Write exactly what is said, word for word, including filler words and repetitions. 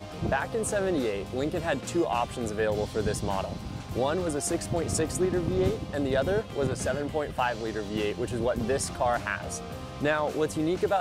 Back in seventy-eight, Lincoln had two options available for this model. One was a six point six liter V eight and the other was a seven point five liter V eight, which is what this car has. Now, what's unique about